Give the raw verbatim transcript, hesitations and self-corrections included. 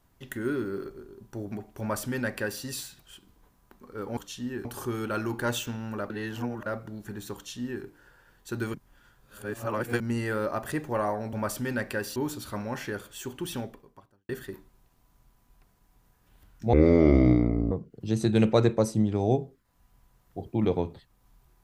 et que pour, pour ma semaine à Cassis, euh, entre la location, la, les gens, la bouffe et les sorties, euh, ça devrait falloir faire. Mais euh, après, pour la rendre ma semaine à Cassis, ça sera moins cher, surtout si on partage les frais. Moi, j'essaie de ne pas dépasser mille euros pour tout le road trip.